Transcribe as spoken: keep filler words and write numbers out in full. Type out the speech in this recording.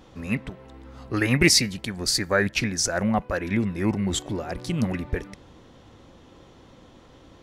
Minto. Lembre-se de que você vai utilizar um aparelho neuromuscular que não lhe pertence.